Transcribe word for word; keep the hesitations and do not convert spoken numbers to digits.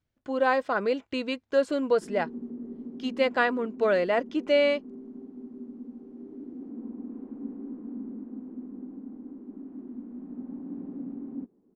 पुराय फामील टीव्हीक दसून बसल्या. कितें काय म्हूण पळयल्यार कितें?